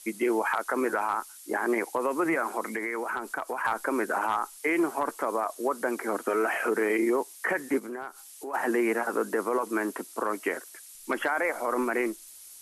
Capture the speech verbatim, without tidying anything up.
idee waxa kamid aha yani qodobadii aan hordhigay waxaan ka waxa kamid aha in hortaba wadankii horta la xoreeyo kadibna waxa la yiraahdo development project mashaariic horumarin